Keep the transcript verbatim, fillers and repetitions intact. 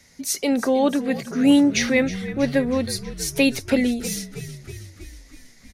It's in gold with green trim with the words State Police.